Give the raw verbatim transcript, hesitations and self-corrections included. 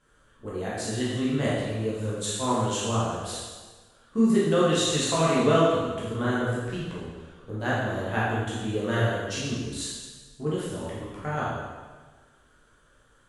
when he accidentally met any of those farmers' wives? Who that noticed his hearty welcome to the man of the people, when that man happened to be a man of genius, would have thought him proud?